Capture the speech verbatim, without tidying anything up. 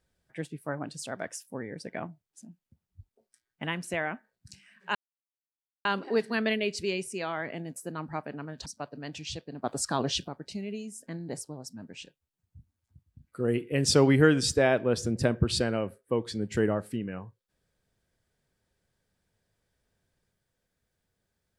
before I went to Starbucks four years ago. So, and I'm Sarah um, um, with Women in H V A C R, and it's the nonprofit. And I'm going to talk about the mentorship and about the scholarship opportunities, and as well as membership. Great. And so we heard the stat: less than ten percent of folks in the trade are female.